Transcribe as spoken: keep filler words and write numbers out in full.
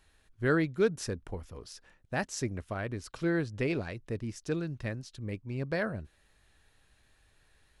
"Very good," said Porthos. "That signified as clear as daylight that he still intends to make me a baron."